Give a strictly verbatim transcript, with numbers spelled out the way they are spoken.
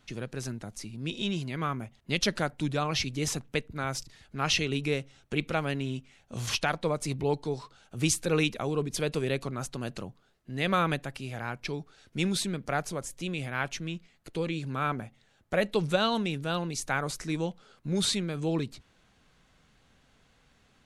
či v reprezentácii. My iných nemáme. Nečaká tu ďalších desať pätnásť v našej lige pripravení v štartovacích blokoch vystreliť a urobiť svetový rekord na sto metrov. Nemáme takých hráčov. My musíme pracovať s tými hráčmi, ktorých máme. Preto veľmi, veľmi starostlivo musíme voliť